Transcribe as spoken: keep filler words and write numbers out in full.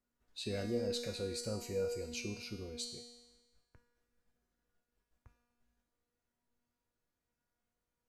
Se halla a escasa distancia hacia el sur-suroeste.